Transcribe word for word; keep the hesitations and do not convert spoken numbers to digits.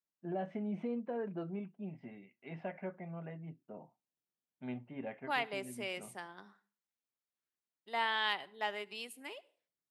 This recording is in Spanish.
La Cenicienta del dos mil quince, esa creo que no la he visto. Mentira, creo que ¿Cuál sí la he es visto. esa? ¿La, la de Disney?